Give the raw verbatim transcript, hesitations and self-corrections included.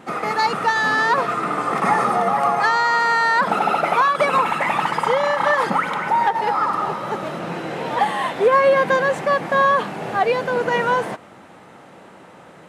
ないかあーあーでも十分いやいや楽しかった。ありがとうございます。